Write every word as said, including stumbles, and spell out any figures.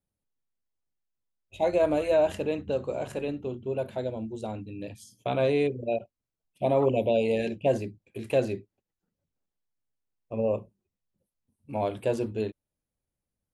حاجه، ما هي اخر انت اخر انت قلت لك حاجه منبوذه عند الناس، فانا ايه بقى؟ فانا اقول بقى إيه؟ الكذب الكذب. اه، ما هو الكذب.